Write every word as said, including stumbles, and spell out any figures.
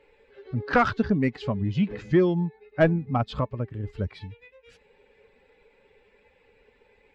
Een krachtige mix van muziek, film en maatschappelijke reflectie.